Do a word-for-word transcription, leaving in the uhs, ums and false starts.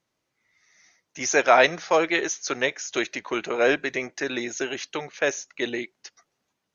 Diese Reihenfolge ist zunächst durch die kulturell bedingte Leserichtung festgelegt.